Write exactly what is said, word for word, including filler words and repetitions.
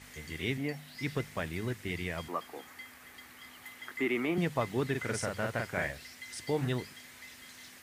деревья и подпалило перья облаков. К перемене погоды красота такая, вспомнил